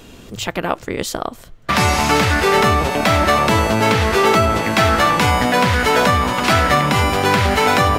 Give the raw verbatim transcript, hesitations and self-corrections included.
check it out for yourself.